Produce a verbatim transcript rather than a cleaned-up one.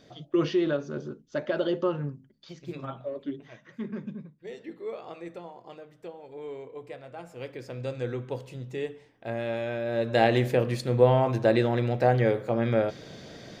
petit clocher, là, ça, ça, ça cadrait pas. Je me- Qu'est-ce qu'il me raconte, lui? Mais du coup, en étant, en habitant au, au Canada, c'est vrai que ça me donne l'opportunité euh, d'aller faire du snowboard, d'aller dans les montagnes euh, quand même. euh,